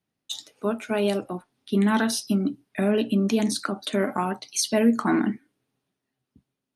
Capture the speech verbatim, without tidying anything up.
The portrayal of kinnaras in early Indian sculpture art is very common.